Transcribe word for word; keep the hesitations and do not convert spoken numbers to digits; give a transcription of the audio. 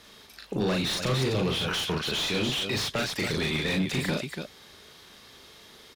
La història de les exportacions és pràcticament idèntica